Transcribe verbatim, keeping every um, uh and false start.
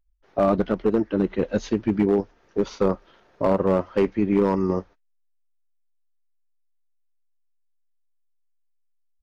uh, that are present like uh, S A P B O yes, uh, or uh, Hyperion.